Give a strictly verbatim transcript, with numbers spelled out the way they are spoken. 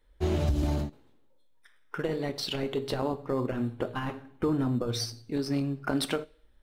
Today let's write a Java program to add two numbers using construct